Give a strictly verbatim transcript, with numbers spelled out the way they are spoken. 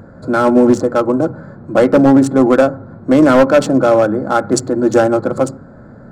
నా మూవీసే కాకుండా బయట మూవీస్లో కూడా మెయిన్ అవకాశం కావాలి, ఆర్టిస్ట్ ఎందుకు జాయిన్ అవుతారు ఫస్ట్